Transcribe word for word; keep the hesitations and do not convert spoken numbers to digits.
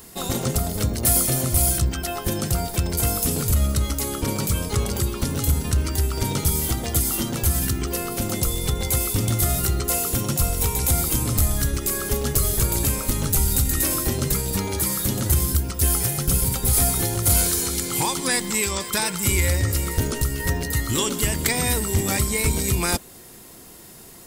Di ọ̀tá díẹ̀ ló jẹ́ kẹ́rù ayé yìí máa.